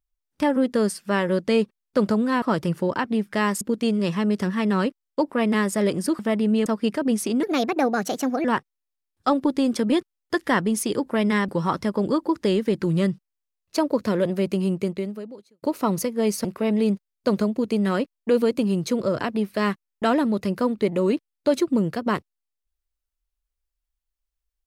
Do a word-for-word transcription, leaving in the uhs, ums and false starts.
Theo Reuters và rờ tê, Tổng thống Nga khỏi thành phố Avdiivka Putin ngày hai mươi tháng hai nói Ukraine ra lệnh giúp Vladimir sau khi các binh sĩ nước này bắt đầu bỏ chạy trong hỗn loạn. Ông Putin cho biết tất cả binh sĩ Ukraine của họ theo Công ước Quốc tế về tù nhân. Trong cuộc thảo luận về tình hình tiền tuyến với Bộ trưởng Quốc phòng Sergei Shoigu Kremlin, Tổng thống Putin nói, đối với tình hình chung ở Avdiivka, đó là một thành công tuyệt đối, tôi chúc mừng các bạn.